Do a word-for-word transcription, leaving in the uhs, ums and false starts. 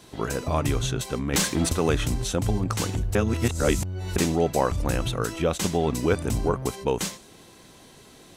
Overhead audio system makes installation simple and clean. L E D roll bar clamps are adjustable in width and work with both